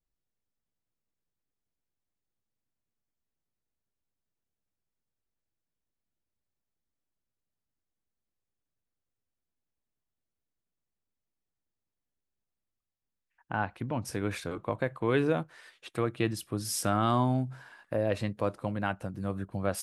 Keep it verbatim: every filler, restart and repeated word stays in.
Ah, que bom que você gostou. Qualquer coisa, estou aqui à disposição. É, a gente pode combinar tanto de novo de conversar